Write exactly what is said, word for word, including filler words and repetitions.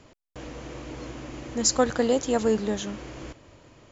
на сколько лет я выгляжу